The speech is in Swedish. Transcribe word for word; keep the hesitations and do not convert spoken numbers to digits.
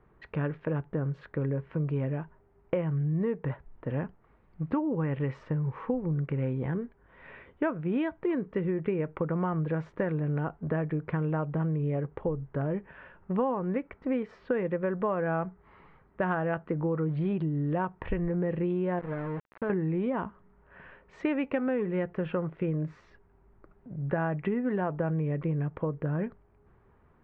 för att den skulle fungera ännu bättre. Då är recension grejen. Jag vet inte hur det är på de andra ställena där du kan ladda ner poddar. Vanligtvis så är det väl bara det här att det går att gilla, prenumerera och följa. Se vilka möjligheter som finns där du laddar ner dina poddar.